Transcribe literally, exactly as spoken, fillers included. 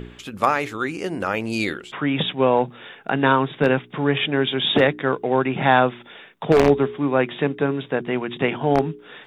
advisory in nine years. Priests will announce that if parishioners are sick or already have cold or flu-like symptoms, that they would stay home